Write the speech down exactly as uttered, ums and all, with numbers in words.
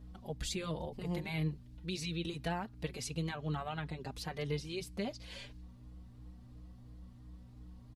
opció o que mm-hmm. tenen visibilitat, perquè sí que hi ha alguna dona que encapçala les llistes,